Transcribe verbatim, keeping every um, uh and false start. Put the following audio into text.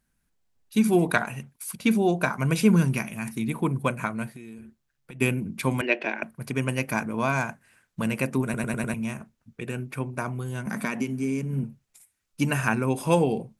ที่ฟูกะที่ฟูกะมันไม่ใช่เมืองใหญ่นะสิ่งที่คุณควรทำนะคือไปเดินชมบรรยากาศมันจะเป็นบรรยากาศแบบว่าเหมือนในการ์ตูนอะไรๆๆๆเงี้ยไปเดินชมตามเมืองอากาศเย็นๆกินอาหารโลคอล